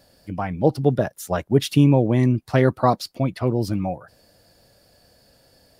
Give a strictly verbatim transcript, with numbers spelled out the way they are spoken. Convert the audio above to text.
You can combine multiple bets like which team will win, player props, point totals, and more.